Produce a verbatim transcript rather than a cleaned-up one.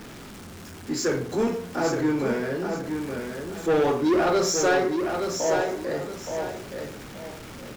It's a good it's argument, a good argument for the other side, the other side of, of, of